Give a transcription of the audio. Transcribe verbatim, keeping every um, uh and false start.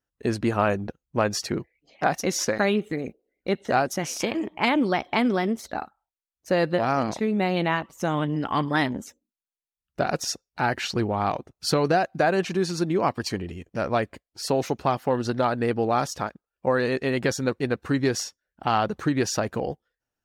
is behind Lens two. That's it's insane. crazy. It's That's insane. And, and, and Lens stuff. So the wow. two million apps on, on Lens. That's actually wild. So that, that introduces a new opportunity that like social platforms did not enable last time, or it, I guess in the in the previous uh, the previous cycle.